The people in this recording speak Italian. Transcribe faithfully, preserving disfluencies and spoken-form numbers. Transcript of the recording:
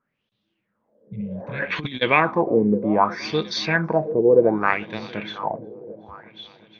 Inoltre, fu rilevato un bias sempre a favore dell'Aitan persone.